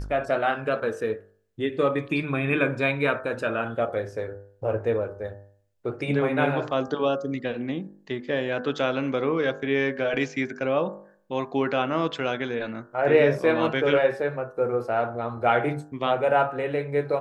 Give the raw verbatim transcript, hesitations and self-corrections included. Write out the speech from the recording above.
इसका चालान का पैसे, ये तो अभी तीन महीने लग जाएंगे आपका चालान का पैसे भरते भरते। तो तीन देखो महीना मेरे को फालतू बात नहीं करनी, ठीक है? या तो चालान भरो या फिर ये गाड़ी सीज करवाओ और कोर्ट आना और छुड़ा के ले जाना, अरे ठीक है? ऐसे और वहां मत पे करो, फिर ऐसे मत करो साहब, हम गाड़ी वहाँ अगर आप ले लेंगे तो